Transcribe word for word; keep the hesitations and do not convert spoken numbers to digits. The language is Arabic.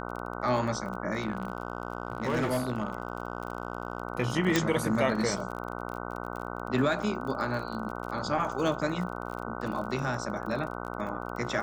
اه مثلا تقريبا لان انا كويس. برضه ما انت الجي بي ايه كنتش واخد الدراسي الماده بتاعك دي كام؟ الصراحه. دلوقتي ب- انا انا صراحه في اولى وثانيه كنت مقضيها سبهلله، فما كانتش